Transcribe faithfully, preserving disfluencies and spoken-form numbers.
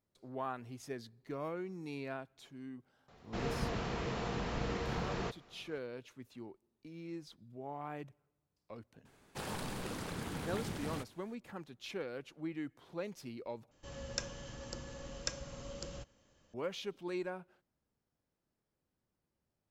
one, he says, go near to listen. Come to church with your ears wide open. Now let's be honest, when we come to church, we do plenty of worship leader,